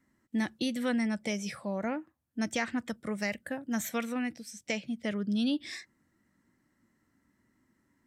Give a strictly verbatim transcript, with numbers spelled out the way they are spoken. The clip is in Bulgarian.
на идване на тези хора, на тяхната проверка, на свързването с техните роднини.